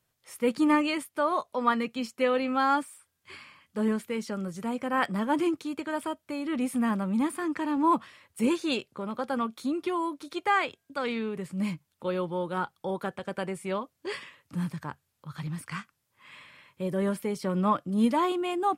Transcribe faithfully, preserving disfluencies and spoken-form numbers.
素敵なゲストをお招きしております。土曜ステーションの時代から長年聞いてくださっているリスナーの皆さんからも、ぜひこの方の近況を聞きたいというですね、ご要望が多かった方ですよ。どなたかわかりますか？えー、土曜ステーションのに代目の